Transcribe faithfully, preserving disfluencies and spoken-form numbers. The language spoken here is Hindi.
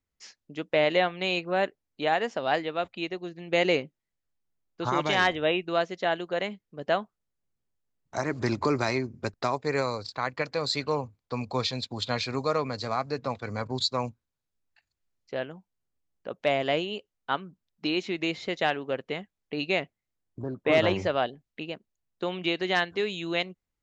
जो पहले हमने एक बार, याद है, सवाल जवाब किए थे कुछ दिन पहले, तो हाँ सोचे भाई। आज वही दुआ से चालू करें। बताओ। अरे बिल्कुल भाई, बताओ फिर। स्टार्ट करते हैं उसी को। तुम क्वेश्चंस पूछना शुरू करो, मैं जवाब देता हूँ, फिर मैं पूछता हूँ। चलो, तो पहला ही हम देश विदेश से चालू करते हैं, ठीक है। बिल्कुल पहला ही भाई। सवाल, ठीक है। तुम ये तो जानते हो यूएन